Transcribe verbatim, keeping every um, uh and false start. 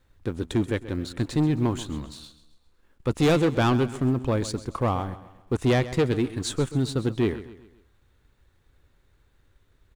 of the two victims continued motionless, but the other bounded from the place at the cry with the activity and swiftness of a deer.